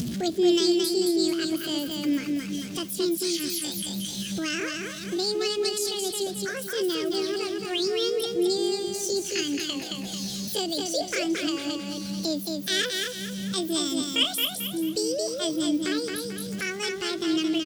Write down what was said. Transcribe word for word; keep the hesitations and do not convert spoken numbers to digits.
with nineteen new episodes a month. That's fantastic. Well, they want to make sure that you also know we have a brand new coupon code. So the coupon code is F as in first, B as in bite, followed by the number